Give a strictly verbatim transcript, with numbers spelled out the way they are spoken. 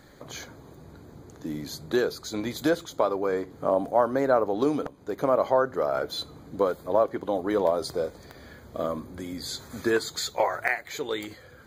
these discs. And these discs, by the way, um, are made out of aluminum. They come out of hard drives, but a lot of people don't realize that um, these discs are actually